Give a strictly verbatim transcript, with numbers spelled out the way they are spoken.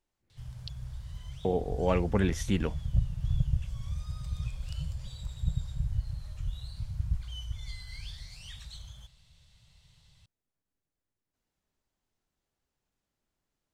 O, o algo por el estilo.